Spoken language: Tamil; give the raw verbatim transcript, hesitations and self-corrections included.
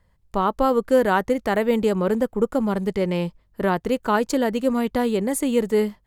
பாப்பாவுக்கு ராத்திரி தர வேண்டிய மருந்த குடுக்க மறந்துட்டேனே. ராத்திரி காய்ச்சல் அதிகமாயிட்டா என்ன செய்றது?